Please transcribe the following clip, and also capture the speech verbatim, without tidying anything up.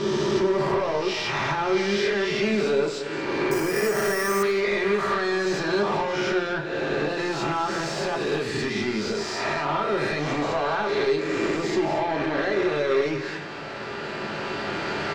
to approach how you share Jesus with your family and your friends in a culture that is not receptive to Jesus. Now, other things you saw last week, you'll see Paul do regularly.